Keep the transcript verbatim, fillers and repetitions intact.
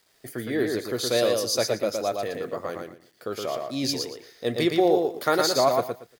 for years that Chris Sale is the second best left-hander behind Kershaw, easily. And people kind of scoff at